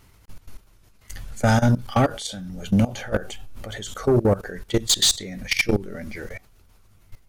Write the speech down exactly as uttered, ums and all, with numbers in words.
Van Aertsen was not hurt, but his co-worker did sustain a shoulder injury.